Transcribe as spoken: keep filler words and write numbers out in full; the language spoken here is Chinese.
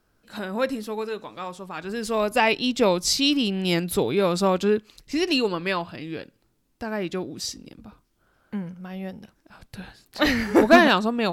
可能会听说过这个广告的说法，就是说在一九七零年左右的时候，就是其实离我们没有很远，大概也就五十年吧。嗯，蛮远的。对，我刚才讲说没有